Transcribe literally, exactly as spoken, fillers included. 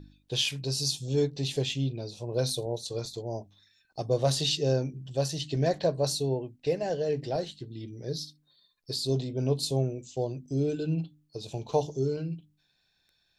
Das, das ist wirklich verschieden, also von Restaurant zu Restaurant. Aber was ich, äh, was ich gemerkt habe, was so generell gleich geblieben ist, ist so die Benutzung von Ölen, also von Kochölen